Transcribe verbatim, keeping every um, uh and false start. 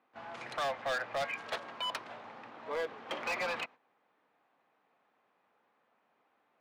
From fire approach. Go ahead. Take it.